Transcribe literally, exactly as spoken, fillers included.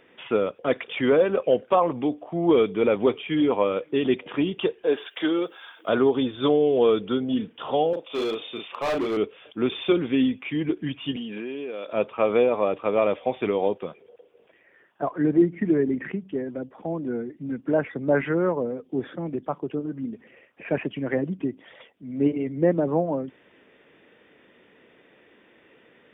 actuelle, on parle beaucoup de la voiture électrique. Est-ce que à l'horizon deux mille trente, ce sera le, le seul véhicule utilisé à travers, à travers la France et l'Europe ? Alors, le véhicule électrique va prendre une place majeure au sein des parcs automobiles. Ça, c'est une réalité. Mais même avant